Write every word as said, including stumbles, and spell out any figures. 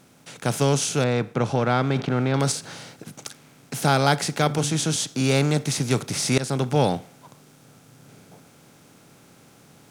καθώς ε, προχωράμε, η κοινωνία μας θα αλλάξει κάπως ίσως η έννοια της ιδιοκτησίας, να το πω.